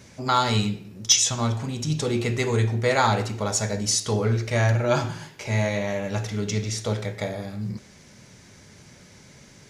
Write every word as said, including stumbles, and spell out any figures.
Ormai ci sono alcuni titoli che devo recuperare, tipo la saga di Stalker, che è la trilogia di Stalker che